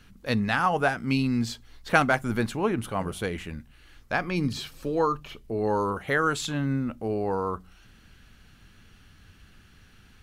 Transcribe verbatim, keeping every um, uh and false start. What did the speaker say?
And now that means, it's kind of back to the Vince Williams conversation, that means Fort or Harrison or